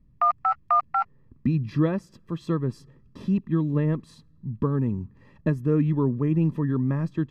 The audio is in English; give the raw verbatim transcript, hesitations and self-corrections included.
Be dressed for service. Keep your lamps burning, as though you were waiting for your master